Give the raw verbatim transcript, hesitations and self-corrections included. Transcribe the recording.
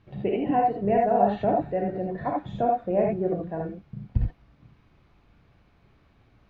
beinhaltet mehr Sauerstoff, der mit dem Kraftstoff reagieren kann.